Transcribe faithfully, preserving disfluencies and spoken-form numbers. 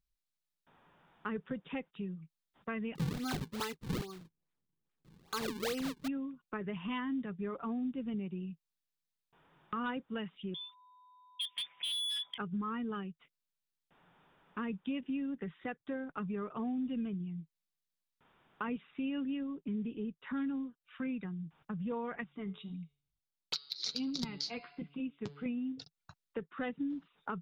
I protect you by the armor of my throne. I raise you by the hand of your own divinity. I bless you of my light. I give you the scepter of your own dominion. I seal you in the eternal freedom of your ascension. In that ecstasy supreme, the presence of